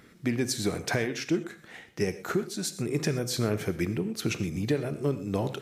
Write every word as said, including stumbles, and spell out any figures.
bildet sie so ein Teilstück der kürzesten internationalen Verbindung zwischen den Niederlanden und Nord-